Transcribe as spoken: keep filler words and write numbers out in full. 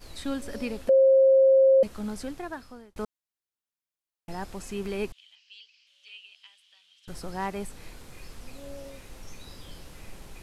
Schultz, director, reconoció el trabajo de todos que hará posible que la F I L llegue hasta nuestros hogares.